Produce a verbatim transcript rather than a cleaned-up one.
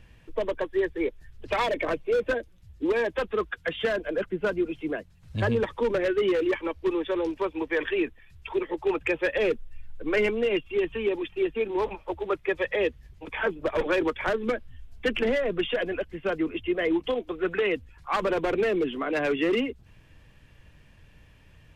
الطبقة السياسية تتعارك على السياسة وتترك الشأن الاقتصادي والاجتماعي. خلي الحكومة هذه اللي احنا نقولوا إن شاء الله نتوسموا فيها الخير تكون حكومة كفاءات، ما يهمناش سياسية مش سياسية، المهم حكومة كفاءات متحزبة أو غير متحزبة تتلهى بالشأن الاقتصادي والاجتماعي وتنقذ البلاد عبر برنامج معناها جريء